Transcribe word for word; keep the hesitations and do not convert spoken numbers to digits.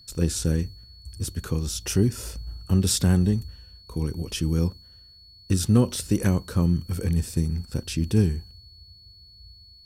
they say, is because truth, understanding, call it what you will, is not the outcome of anything that you do.